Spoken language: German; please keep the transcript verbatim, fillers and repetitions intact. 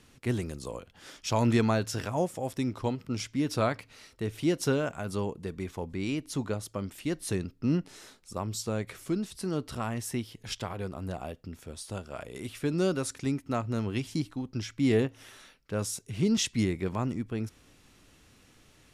gelingen soll. Schauen wir mal drauf auf den kommenden Spieltag. Der vierte, also der B V B, zu Gast beim vierzehnten Samstag fünfzehn Uhr dreißig, Stadion an der Alten Försterei. Ich finde, das klingt nach einem richtig guten Spiel. Das Hinspiel gewann übrigens